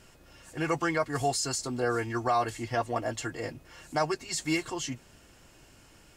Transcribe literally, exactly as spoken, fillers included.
And it'll bring up your whole system there and your route if you have one entered in. Now with these vehicles, you